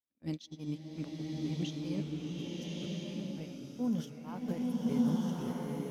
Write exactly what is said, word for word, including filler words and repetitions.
Menschen, die nicht im Berufsleben stehen, ohne Sprache ist Bildung schwierig.